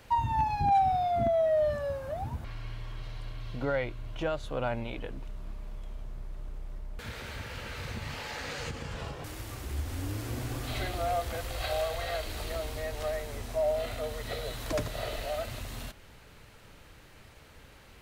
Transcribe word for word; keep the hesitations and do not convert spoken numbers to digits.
Great, just what I needed.